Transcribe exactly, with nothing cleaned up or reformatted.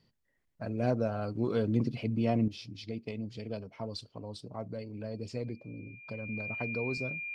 قال لها ده جو... اللي انت بتحبيه يعني مش مش جاي تاني ومش هيرجع، ده اتحبس وخلاص، وقعد بقى يقول لها ده سابك والكلام ده، راح اتجوزها.